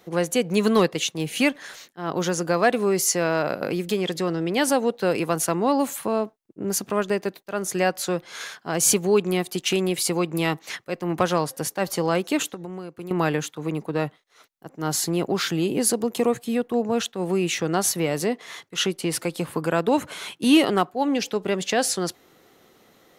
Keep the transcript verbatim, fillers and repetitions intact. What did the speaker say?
«Гвоздя», дневной, точнее, эфир. А, Уже заговариваюсь. А, Евгений Родионов меня зовут, а, Иван Самойлов а, сопровождает эту трансляцию а, сегодня, в течение всего дня. Поэтому, пожалуйста, ставьте лайки, чтобы мы понимали, что вы никуда от нас не ушли из-за блокировки Ютуба, что вы еще на связи. Пишите, из каких вы городов. И напомню, что прямо сейчас у нас